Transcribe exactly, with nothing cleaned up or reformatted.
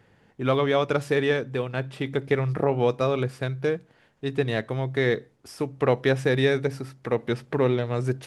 Y luego había otra serie de una chica que era un robot adolescente y tenía como que su propia serie de sus propios problemas de